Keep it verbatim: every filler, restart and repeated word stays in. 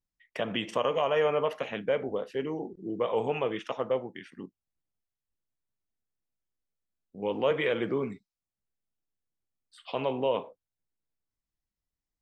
كان بيتفرجوا عليا وانا بفتح الباب وبقفله، وبقوا هم بيفتحوا الباب وبيقفلوه. والله بيقلدوني. سبحان الله.